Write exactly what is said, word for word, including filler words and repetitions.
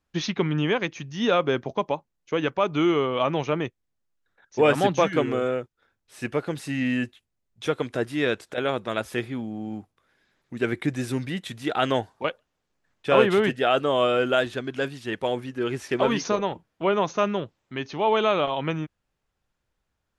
réfléchis comme univers et tu te dis, ah ben pourquoi pas. Tu vois, il n'y a pas de, euh, ah non, jamais. C'est Ouais, c'est vraiment pas du, comme, euh, euh, c'est pas comme si, tu tu vois, comme t'as dit euh, tout à l'heure dans la série où où il y avait que des zombies, tu dis ah non, ouais. tu Ah vois, oui, bah tu t'es oui. dit ah non, euh, là jamais de la vie, j'avais pas envie de risquer Ah ma oui, vie ça quoi. non. Ouais, non, ça non. Mais tu vois, ouais, là, là, en Man in-